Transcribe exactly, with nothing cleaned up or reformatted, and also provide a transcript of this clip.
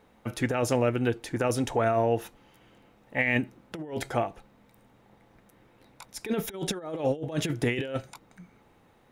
of two thousand eleven to two thousand twelve, and the World Cup. It's going to filter out a whole bunch of data